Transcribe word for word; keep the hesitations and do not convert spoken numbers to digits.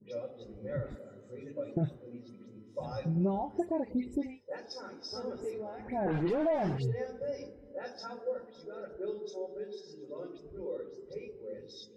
Nossa, cara, que isso aí? Cara, de verdade. That's how it works. You gotta build small businesses with entrepreneurs, take risks.